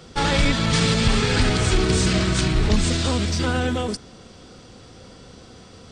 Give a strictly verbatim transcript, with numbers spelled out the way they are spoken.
Once upon a time I was